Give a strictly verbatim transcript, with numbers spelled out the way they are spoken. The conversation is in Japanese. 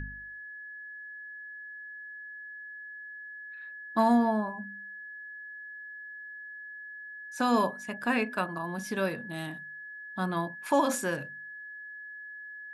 おー、そう、世界観が面白いよね。あの、フォース